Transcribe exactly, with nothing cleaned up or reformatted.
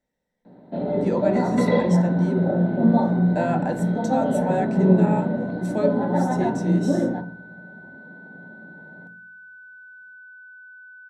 Wie organisierst du eigentlich dein Leben? Äh, als Mutter zweier Kinder, voll berufstätig.